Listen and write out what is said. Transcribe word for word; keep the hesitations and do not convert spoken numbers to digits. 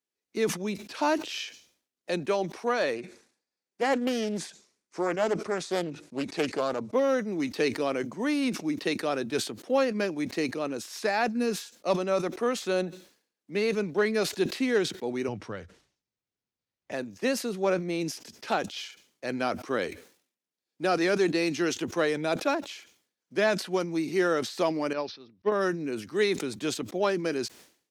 if we touch and don't pray, that means for another person, we take on a burden, we take on a grief, we take on a disappointment, we take on a sadness of another person, may even bring us to tears, but we don't pray. And this is what it means to touch and not pray. Now, the other danger is to pray and not touch. That's when we hear of someone else's burden, his grief, his disappointment, his,